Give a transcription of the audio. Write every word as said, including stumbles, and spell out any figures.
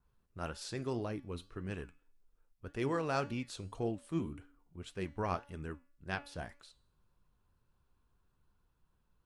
Not a single light was permitted, but they were allowed to eat some cold food, which they brought in their knapsacks.